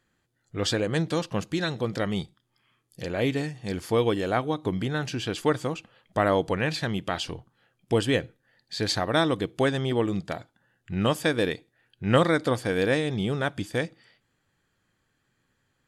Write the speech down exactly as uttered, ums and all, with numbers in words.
Los elementos conspiran contra mí. El aire, el fuego y el agua combinan sus esfuerzos para oponerse a mi paso. Pues bien, se sabrá lo que puede mi voluntad. No cederé, no retrocederé ni un ápice,